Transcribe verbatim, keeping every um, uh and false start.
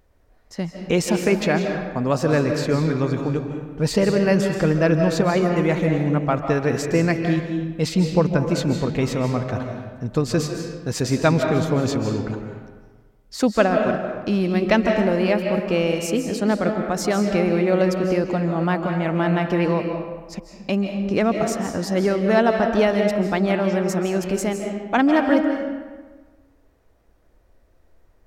Sí. Esa fecha, cuando va a ser la elección, el dos de julio, resérvenla en sus calendarios, no se vayan de viaje a ninguna parte, estén aquí, es importantísimo porque ahí se va a marcar. Entonces, necesitamos que los jóvenes se involucren. Súper de acuerdo. Y me encanta que lo digas porque sí, es una preocupación que digo, yo lo he discutido con mi mamá, con mi hermana, que digo, ¿en qué va a pasar? O sea, yo veo la apatía de mis compañeros, de mis amigos que dicen, para mí la política